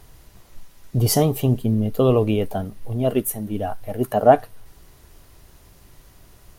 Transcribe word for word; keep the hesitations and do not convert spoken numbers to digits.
Design thinking metodologietan oinarritzen dira herritarrak